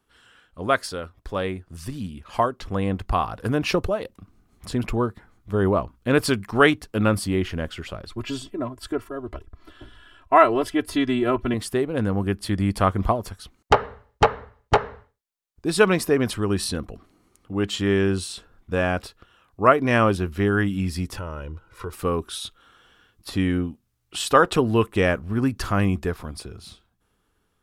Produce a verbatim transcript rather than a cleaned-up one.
Alexa, play the Heartland Pod, and then she'll play it. It seems to work very well. And it's a great enunciation exercise, which is, you know, it's good for everybody. All right, well, let's get to the opening statement, and then we'll get to the Talking Politics. This opening statement's really simple, which is that right now is a very easy time for folks to start to look at really tiny differences